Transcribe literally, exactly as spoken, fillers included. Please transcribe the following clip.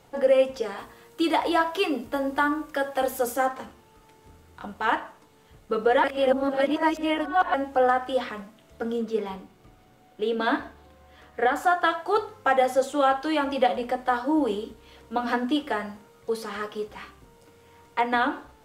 Gereja tidak yakin tentang ketersesatan. Empat, beberapa memberikan pelatihan penginjilan. Lima, rasa takut pada sesuatu yang tidak diketahui menghentikan usaha kita. Enam,